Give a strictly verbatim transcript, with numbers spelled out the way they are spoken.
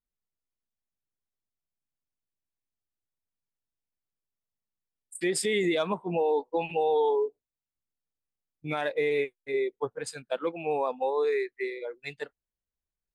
Sí, sí, digamos como, como mar- eh, eh, pues presentarlo como a modo de, de alguna interpretación